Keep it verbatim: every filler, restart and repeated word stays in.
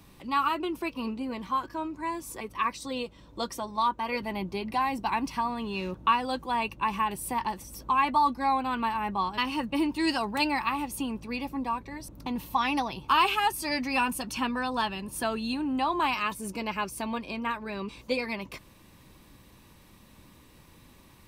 Now, I've been freaking doing hot compress. It actually looks a lot better than it did, guys, but I'm telling you, I look like I had a set of eyeball growing on my eyeball. I have been through the ringer. I have seen three different doctors, and finally, I have surgery on September eleventh, so you know my ass is gonna have someone in that room. They are gonna